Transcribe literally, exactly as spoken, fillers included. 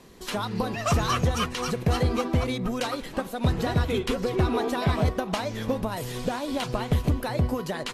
शाप बन शाहजन जब करेंगे तेरी बुराई तब समझ जाना कि तू बेटा मचा रहा है तब भाई ओ भाई दाई या भाई तुम काहे को जाए